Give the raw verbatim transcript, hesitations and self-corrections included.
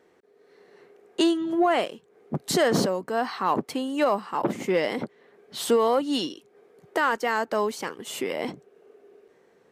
因为这首歌好听又好学，所以大家都想学。